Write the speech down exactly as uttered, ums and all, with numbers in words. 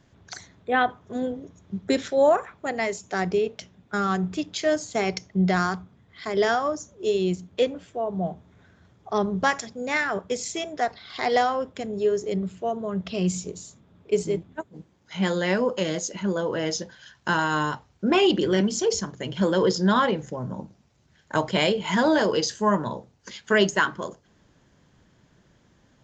Yeah, before when I studied, uh, teacher said that hello is informal. Um, but now it seems that hello can use in formal cases. Is it? Hello is, hello is, uh, maybe, let me say something. Hello is not informal. Okay, hello is formal. For example,